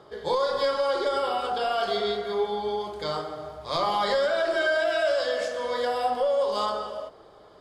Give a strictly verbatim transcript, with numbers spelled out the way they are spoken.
Подняла до лебедка, а